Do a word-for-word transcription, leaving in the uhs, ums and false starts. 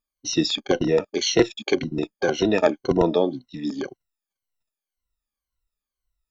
Officier supérieur et chef du cabinet d'un général commandant de division.